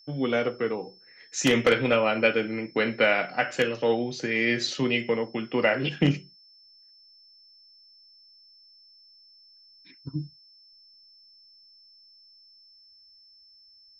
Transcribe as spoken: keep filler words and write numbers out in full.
popular, pero siempre es una banda, teniendo en cuenta Axl Rose es un icono cultural.